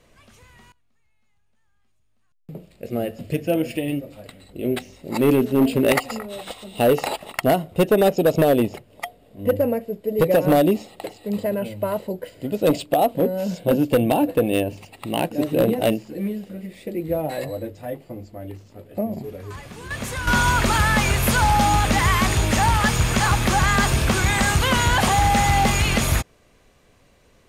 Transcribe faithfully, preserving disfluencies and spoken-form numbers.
Erstmal jetzt Pizza bestellen. Jungs und Mädels sind schon echt heiß. Na, Pizza magst du oder Smileys? Pizza Max ist billiger. Pizza Smileys? Ich bin ein kleiner Sparfuchs. Du bist ein Sparfuchs? Ja. Was ist denn Marc denn erst? Marc ja, ist ein... Mir ist, mir ist wirklich shit egal. Aber der Teig von Smileys ist halt echt oh. nicht so dahin.